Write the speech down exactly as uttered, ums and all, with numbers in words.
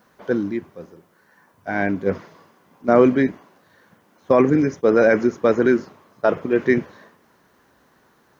the leaf puzzle. And uh, now we'll be solving this puzzle, as this puzzle is circulating